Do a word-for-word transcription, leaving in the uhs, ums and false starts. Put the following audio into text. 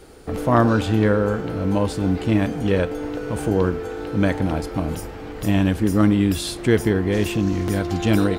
Farmers here, uh, most of them can't yet afford a mechanized pump. And if you're going to use strip irrigation, you have to generate